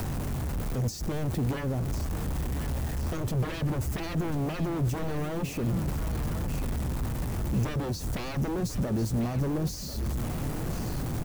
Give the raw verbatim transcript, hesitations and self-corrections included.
and stand together. And to be able to father and mother a generation that is fatherless, that is motherless,